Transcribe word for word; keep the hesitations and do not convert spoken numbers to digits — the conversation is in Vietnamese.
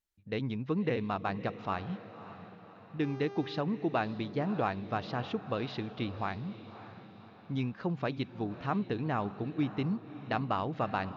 để những vấn đề mà bạn gặp phải. Đừng để cuộc sống của bạn bị gián đoạn và sa sút bởi sự trì hoãn. Nhưng không phải dịch vụ thám tử nào cũng uy tín, đảm bảo và bạn